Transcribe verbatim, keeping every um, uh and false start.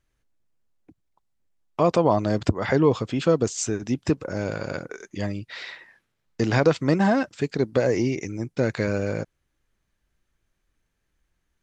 اه طبعا هي بتبقى حلوة وخفيفة، بس دي بتبقى يعني الهدف منها فكرة بقى ايه، ان انت